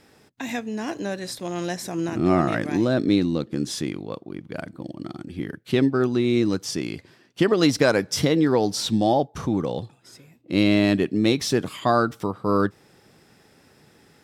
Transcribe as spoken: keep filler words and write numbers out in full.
I have not noticed one unless I'm not doing All right, it right. Let me look and see what we've got going on here. Kimberly, let's see. Kimberly's got a ten-year-old small poodle, oh, and it makes it hard for her